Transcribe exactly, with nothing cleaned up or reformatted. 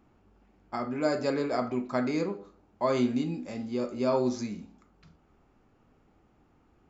Abdullah Jalil Abdul Qadir, Oi Lin, and Yao Zi.